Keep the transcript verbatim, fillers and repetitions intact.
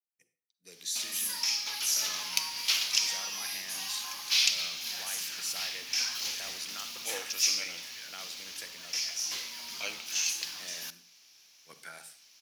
The decision um, was out of my hands. Um, life decided that that was not the path oh, just a minute. and I was going to take another path. I, and what path?